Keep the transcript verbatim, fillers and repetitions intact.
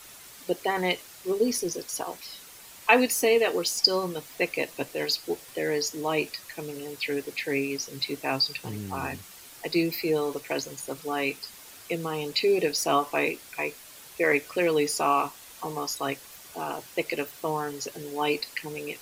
but then it releases itself. I would say that we're still in the thicket, but there's there is light coming in through the trees in two thousand twenty-five. Mm. I do feel the presence of light. In my intuitive self, I, I very clearly saw almost like a thicket of thorns and light coming